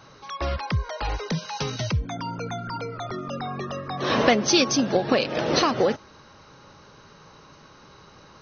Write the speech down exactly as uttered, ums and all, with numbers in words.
本届进博会跨国